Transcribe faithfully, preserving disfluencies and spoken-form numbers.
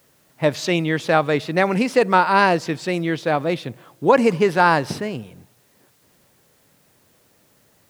have seen your salvation. Now, when he said, my eyes have seen your salvation, what had his eyes seen?